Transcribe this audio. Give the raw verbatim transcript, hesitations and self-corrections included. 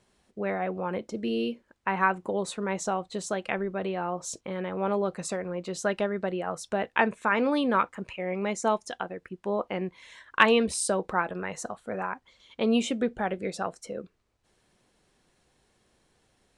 where I want it to be. I have goals for myself just like everybody else, and I want to look a certain way just like everybody else, but I'm finally not comparing myself to other people, and I am so proud of myself for that. And you should be proud of yourself too.